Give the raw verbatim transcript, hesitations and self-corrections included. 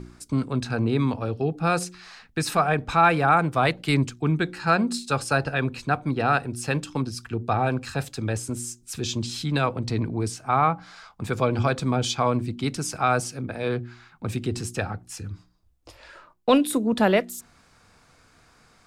Unternehmen Europas. Bis vor ein paar Jahren weitgehend unbekannt, doch seit einem knappen Jahr im Zentrum des globalen Kräftemessens zwischen China und den U S A. Und wir wollen heute mal schauen, wie geht es A S M L und wie geht es der Aktie. Und zu guter Letzt